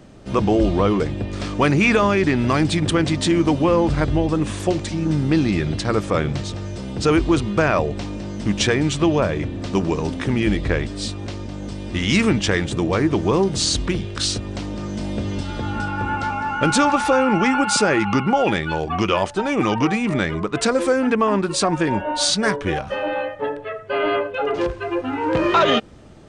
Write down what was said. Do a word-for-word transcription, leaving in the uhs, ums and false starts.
the ball rolling. When he died in nineteen twenty-two, the world had more than fourteen million telephones. So it was Bell who changed the way the world communicates. He even changed the way the world speaks. Until the phone, we would say good morning or good afternoon or good evening, but the telephone demanded something snappier.